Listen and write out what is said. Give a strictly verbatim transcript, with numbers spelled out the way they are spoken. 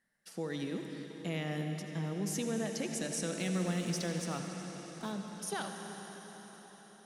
for you, and uh, we'll see where that takes us. So, Amber, why don't you start us off? Um, so,